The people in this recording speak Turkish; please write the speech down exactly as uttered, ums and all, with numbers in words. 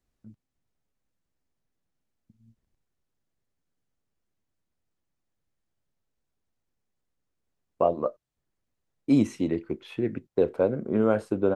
Vallahi iyisiyle kötüsüyle bitti efendim. Üniversite